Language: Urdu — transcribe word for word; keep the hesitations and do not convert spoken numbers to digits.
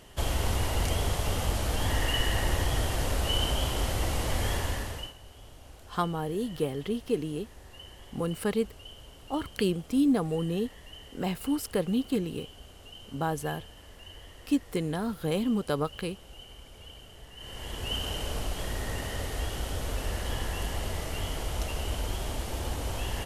ہماری گیلری کے لیے منفرد اور قیمتی نمونے محفوظ کرنے کے لیے بازار کتنا غیر متوقع!